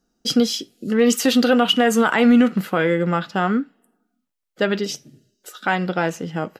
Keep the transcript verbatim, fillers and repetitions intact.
ich nicht, will ich zwischendrin noch schnell so eine ein-Minuten-Folge gemacht haben, damit ich dreiunddreißig habe.